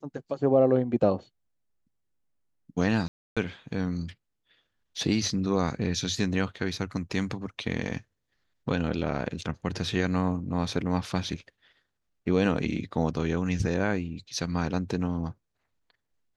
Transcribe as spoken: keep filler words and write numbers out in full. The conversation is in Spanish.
bastante espacio para los invitados. Buenas, súper, em, sí, sin duda. Eso sí tendríamos que avisar con tiempo porque, bueno, la- el transporte hacia allá no, no va a ser lo más fácil. Y bueno, y como todavía una idea y quizás más adelante no,